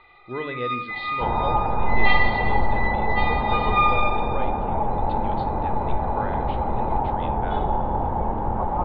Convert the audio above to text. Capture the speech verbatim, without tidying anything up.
Whirling eddies of smoke ultimately hit displaced enemies, and both left and right came a continuous and deafening crash of infantry in battle.